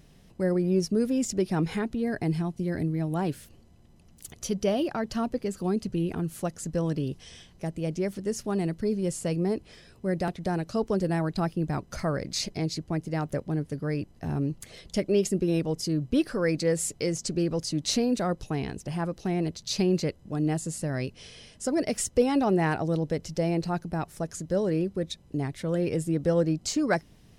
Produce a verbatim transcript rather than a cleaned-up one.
where we use movies to become happier and healthier in real life. Today, our topic is going to be on flexibility. Got the idea for this one in a previous segment where Doctor Donna Copeland and I were talking about courage. And she pointed out that one of the great um, techniques in being able to be courageous is to be able to change our plans, to have a plan and to change it when necessary. So I'm going to expand on that a little bit today and talk about flexibility, which naturally is the ability to recognize